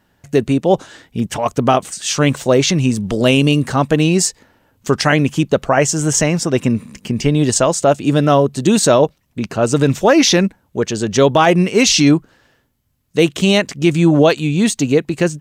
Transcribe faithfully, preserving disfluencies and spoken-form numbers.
people. He talked about shrinkflation. He's blaming companies for trying to keep the prices the same so they can continue to sell stuff, even though to do so, because of inflation, which is a Joe Biden issue, they can't give you what you used to get because